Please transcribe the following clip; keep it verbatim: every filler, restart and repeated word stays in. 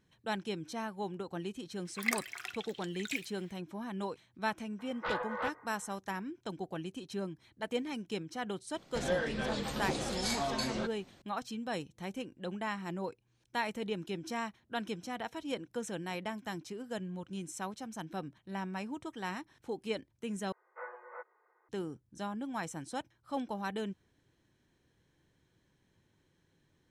Đoàn kiểm tra gồm đội quản lý thị trường số một thuộc Cục Quản lý Thị trường thành phố Hà Nội và thành viên tổ công tác ba sáu tám Tổng cục Quản lý Thị trường đã tiến hành kiểm tra đột xuất cơ sở kinh doanh tại số một trăm hai mươi ngõ chín mươi bảy Thái Thịnh, Đống Đa, Hà Nội. Tại thời điểm kiểm tra, đoàn kiểm tra đã phát hiện cơ sở này đang tàng trữ gần một nghìn sáu trăm sản phẩm là máy hút thuốc lá, phụ kiện, tinh dầu tử do nước ngoài sản xuất, không có hóa đơn.